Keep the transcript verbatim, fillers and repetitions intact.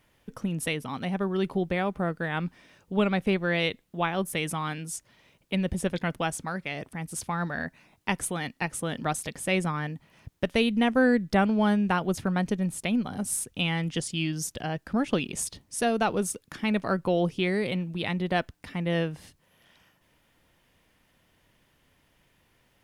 clean Saison. They have a really cool barrel program. One of my favorite wild Saisons in the Pacific Northwest market, Francis Farmer, excellent, excellent rustic Saison. But they'd never done one that was fermented in stainless and just used uh, commercial yeast. So that was kind of our goal here. And we ended up kind of